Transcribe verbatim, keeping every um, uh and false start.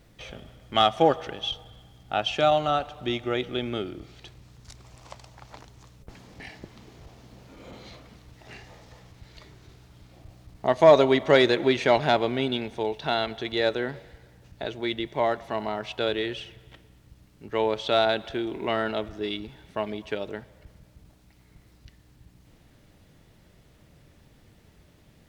My fortress, I shall not be greatly moved. Our Father, we pray that we shall have a meaningful time together as we depart from our studies and draw aside to learn of Thee from each other.